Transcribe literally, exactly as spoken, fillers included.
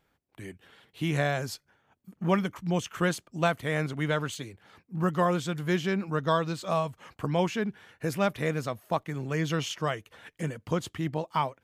dude. He has one of the most crisp left hands we've ever seen. Regardless of division, regardless of promotion, his left hand is a fucking laser strike, and it puts people out.